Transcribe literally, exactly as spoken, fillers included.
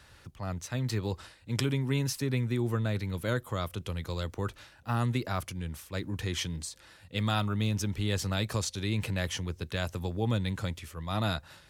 The planned timetable, including reinstating the overnighting of aircraft at Donegal Airport and the afternoon flight rotations. A man remains in P S N I custody in connection with the death of a woman in County Fermanagh.